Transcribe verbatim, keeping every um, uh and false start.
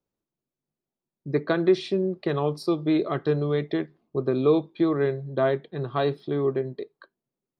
The condition can also be attenuated with a low purine diet and high fluid intake.